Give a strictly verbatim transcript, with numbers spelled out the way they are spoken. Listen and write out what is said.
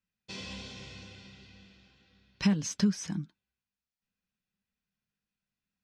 Pälstussen.